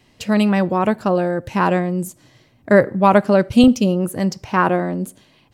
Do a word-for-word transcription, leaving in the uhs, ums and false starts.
turning my watercolor patterns or watercolor paintings into patterns